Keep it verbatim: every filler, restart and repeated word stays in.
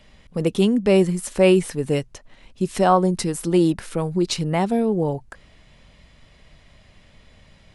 When the king bathed his face with it, he fell into a sleep from which he never awoke.